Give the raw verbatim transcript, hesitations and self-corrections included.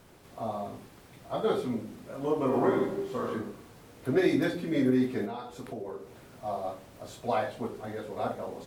Uh, I've done some, a little bit of root searching. To me, this community cannot support uh, a splash, with I guess what I call a